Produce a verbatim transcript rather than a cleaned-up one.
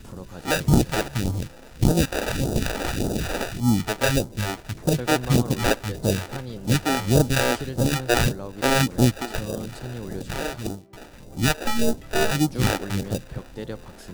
걸어가지. 철근망을 올릴 때 칠판이 있는 키를 뜨면서 올라오기 때문에 천천히 올려줍니다. 쭉 올리면 벽 때려 박습니다.